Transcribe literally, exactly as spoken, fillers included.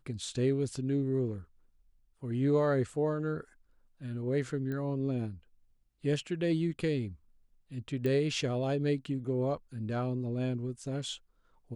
can stay with the new ruler, for you are a foreigner and away from your own land. Yesterday you came, and today shall I make you go up and down the land with us?